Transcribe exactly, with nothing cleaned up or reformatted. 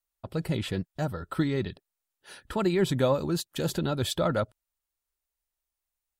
application ever created. Twenty years ago, it was just another startup